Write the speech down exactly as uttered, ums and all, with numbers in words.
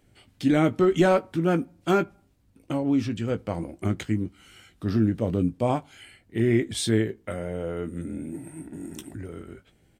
qu'il a un peu... Il y a tout de même un... Ah oui, je dirais, pardon, un crime que je ne lui pardonne pas, et c'est euh, le,